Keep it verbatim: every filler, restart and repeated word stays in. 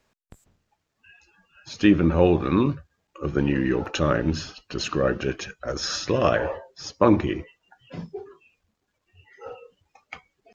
Stephen Holden of the New York Times described it as sly, spunky.